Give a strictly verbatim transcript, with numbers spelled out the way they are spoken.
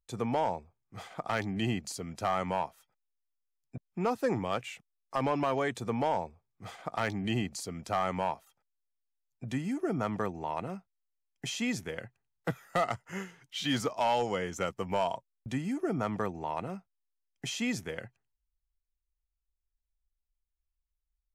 To the mall. I need some time off. Nothing much. I'm on my way to the mall. I need some time off. Do you remember Lana? She's there. She's always at the mall. Do you remember Lana? She's there.